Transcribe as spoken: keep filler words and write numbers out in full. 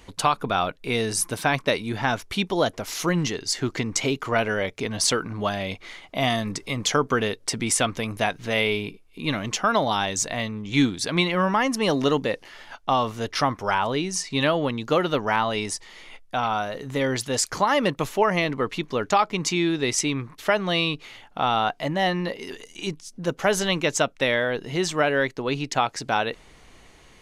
talk about is the fact that you have people at the fringes who can take rhetoric in a certain way and interpret it to be something that they, you know, internalize and use. I mean, it reminds me a little bit of the Trump rallies. You know, when you go to the rallies, uh, there's this climate beforehand where people are talking to you. They seem friendly. Uh, and then it's the president gets up there, his rhetoric, the way he talks about it,